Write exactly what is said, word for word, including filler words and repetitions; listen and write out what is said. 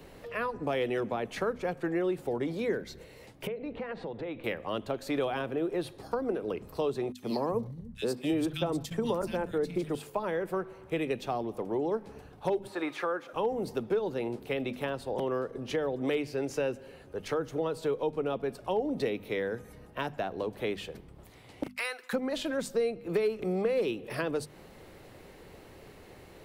out by a nearby church after nearly forty years. Candy Castle Daycare on Tuxedo Avenue is permanently closing tomorrow. This news comes two months after a teacher was fired for hitting a child with a ruler. Hope City Church owns the building. Candy Castle owner Gerald Mason says the church wants to open up its own daycare at that location. And commissioners think they may have a